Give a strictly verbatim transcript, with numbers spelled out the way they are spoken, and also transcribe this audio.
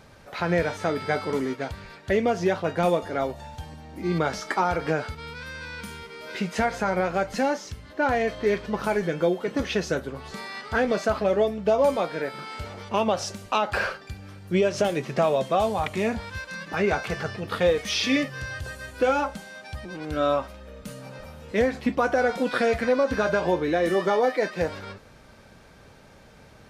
ფანერასავით გაკრული და იმაზე ახლა გავაკრავ იმას კარგ ფიცარს ან რაღაცას და ერთ ერთ მხარიდან გავუკეთებ შესაძრომს. აი მას ახლა რომ დავამაგრებ, ამას აქ ვიაზანით დავაბავ, აგერ, აი აქეთა კუთხეებში და ერთი პატარა კუთხე ექნებათ გადაღობილი, აი რო გავაკეთებ.